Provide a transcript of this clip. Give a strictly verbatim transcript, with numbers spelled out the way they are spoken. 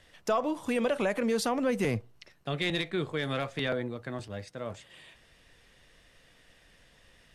Tabo, goeiemiddag, lekker om jou saam met my te hê. Dankie Enrico, goeiemiddag vir jou en ook aan ons luisteraars.